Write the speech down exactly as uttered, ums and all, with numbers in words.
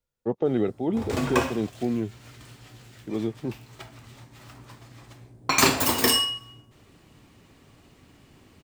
Europa en Liverpool, así que va a ser en junio. ¿Qué pasó?